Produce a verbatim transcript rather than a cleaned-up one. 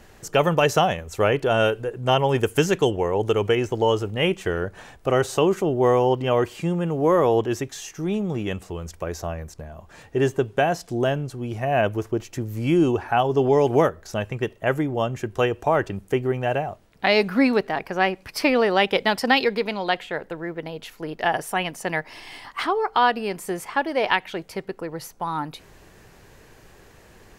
It's governed by science, right? Uh, not only the physical world that obeys the laws of nature, but our social world, you know, our human world is extremely influenced by science now. It is the best lens we have with which to view how the world works. And I think that everyone should play a part in figuring that out. I agree with that because I particularly like it. Now, tonight you're giving a lecture at the Reuben H. Fleet uh, Science Center. How are audiences, how do they actually typically respond?